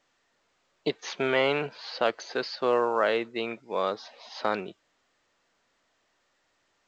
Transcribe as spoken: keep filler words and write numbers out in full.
Its main successor riding was Sunny.